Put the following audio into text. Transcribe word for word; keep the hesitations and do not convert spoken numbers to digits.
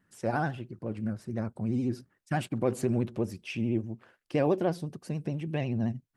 Você acha que pode me auxiliar com isso? Você acha que pode ser muito positivo? Que é outro assunto que você entende bem, né?